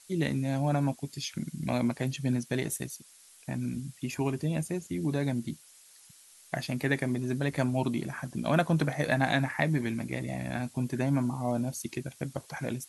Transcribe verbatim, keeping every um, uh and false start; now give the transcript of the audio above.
لإن هو أنا ما كنتش ما ما كانش بالنسبة لي أساسي، كان في شغل تاني أساسي وده جنبيه، عشان كده كان بالنسبة لي كان مُرضي إلى حدٍ ما، وأنا كنت باح أنا أنا حابب المجال، يعني أنا كنت دايمًا مع نفسي كده أحب أفتح الإنس